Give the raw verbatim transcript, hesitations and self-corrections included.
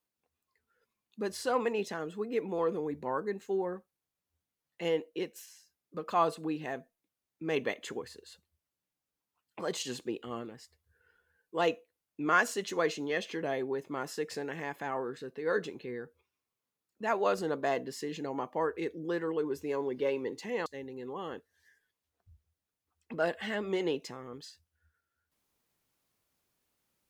But so many times we get more than we bargained for, and it's because we have made bad choices. Let's just be honest. Like my situation yesterday with my six and a half hours at the urgent care, that wasn't a bad decision on my part. It literally was the only game in town standing in line. But how many times